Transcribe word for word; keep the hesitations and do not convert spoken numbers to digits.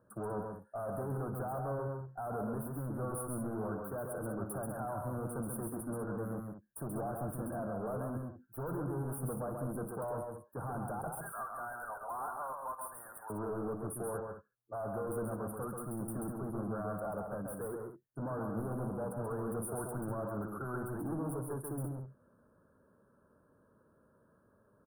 World. Uh, David Ojabo out of Michigan goes to the New York Jets at number ten. Kyle Hamilton, safety from Notre Dame, to Washington at eleven. Jordan Davis for the Vikings at twelve. Jahan Dotson, a guy that a lot of Bucs fans were really looking for, uh, goes at number thirteen to the Cleveland Browns out of Penn State. DeMar Neal to the Baltimore Ravens at fourteen. Roger McCreary to the Eagles at fifteen.